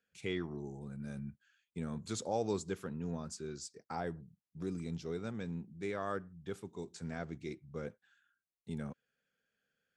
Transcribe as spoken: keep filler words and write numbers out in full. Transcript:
K rule, and then, you know, just all those different nuances. I really enjoy them, and they are difficult to navigate, but, you know,